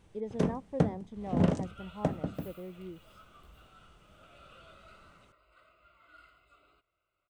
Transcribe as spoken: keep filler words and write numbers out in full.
It is enough for them to know it has been harnessed for their use.